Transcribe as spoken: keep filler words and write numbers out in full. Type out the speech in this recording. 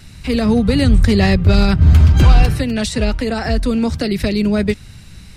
له بالانقلاب. وفي النشر قراءات مختلفة لنواب